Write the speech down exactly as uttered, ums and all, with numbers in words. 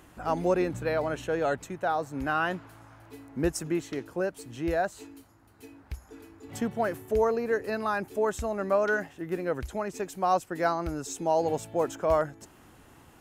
I'm Woody, and today I want to show you our two thousand nine Mitsubishi Eclipse G S. two point four liter inline four cylinder motor. You're getting over twenty-six miles per gallon in this small little sports car.